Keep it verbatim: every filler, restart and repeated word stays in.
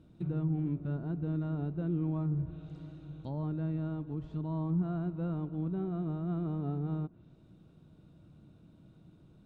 فأدلى دلوه قال يا بشرى هذا غلام